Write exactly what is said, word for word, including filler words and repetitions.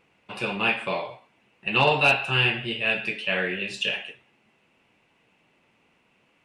until nightfall, and all that time he had to carry his jacket.